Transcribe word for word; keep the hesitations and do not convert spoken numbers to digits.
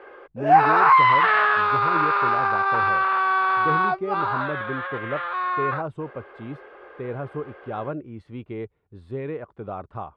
منگور شہر جہاں یہ قلعہ واقع ہے دہلی کے محمد بن تغلق تیرہ سو پچیس تیرہ سو اکیاون عیسوی کے زیر اقتدار تھا۔